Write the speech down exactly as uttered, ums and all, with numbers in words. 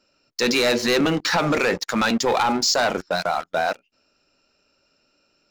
Dydy e ddim yn cymryd cymaint o amser fel arfer.